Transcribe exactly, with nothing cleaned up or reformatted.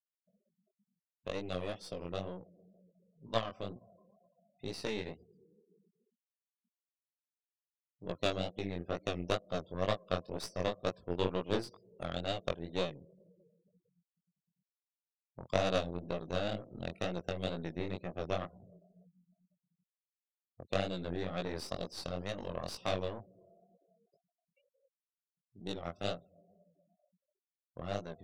فإنه يحصل له ضعف في سيره. وكما قيل فكم دقت ورقت واسترقت فضول الرزق أعناق الرجال. وقال أبو الدرداء ما كان ثمنا لدينك فدعه. وكان النبي عليه الصلاة والسلام يأمر أصحابه بالعفاف، وهذا